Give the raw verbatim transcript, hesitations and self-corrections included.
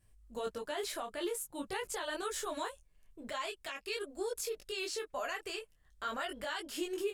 গতকাল সকালে স্কুটার চালানোর সময় গায়ে কাকের গু ছিটকে এসে পড়াতে আমার গা ঘিনঘিন